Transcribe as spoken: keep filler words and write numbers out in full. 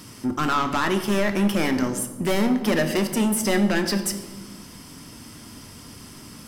on all body care and candles. Then get a fifteen stem bunch of t-